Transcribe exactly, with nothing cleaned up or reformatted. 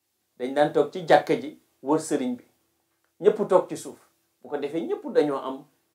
dañ daan toog ci jàkka ji wër sëriñ bi ñëpp toog ci suuf bu ko defee ñëpp dañoo am